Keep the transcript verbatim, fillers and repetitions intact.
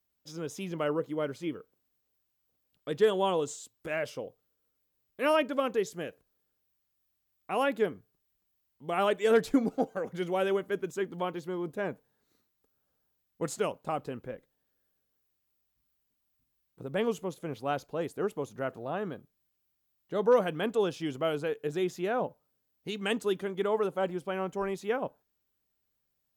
in a season by a rookie wide receiver. Like, Jalen Waddle is special. And I like Devontae Smith. I like him. But I like the other two more, which is why they went fifth and sixth. Devontae Smith went tenth. But still, top ten pick. But the Bengals were supposed to finish last place. They were supposed to draft a lineman. Joe Burrow had mental issues about his, his A C L. He mentally couldn't get over the fact he was playing on a torn A C L.